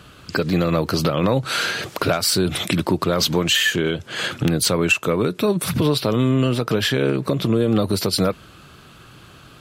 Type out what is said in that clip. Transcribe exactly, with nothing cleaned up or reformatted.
kardynał naukę zdalną, klasy, kilku klas bądź całej szkoły, to w pozostałym zakresie kontynuujemy naukę stacjonarną.